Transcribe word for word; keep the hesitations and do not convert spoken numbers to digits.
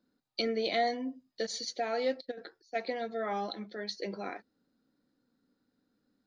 In the end, the Cistalia took second overall and first in class.